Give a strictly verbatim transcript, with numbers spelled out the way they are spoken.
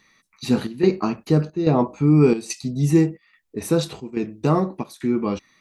j'arrivais à capter un peu euh, ce qu'il disait. Et ça, je trouvais dingue parce que bah,